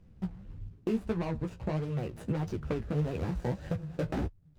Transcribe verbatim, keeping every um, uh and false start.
Use the Rob with coordinates magic weekly meat raffle.